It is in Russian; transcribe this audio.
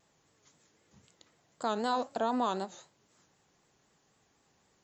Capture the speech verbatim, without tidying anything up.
канал романов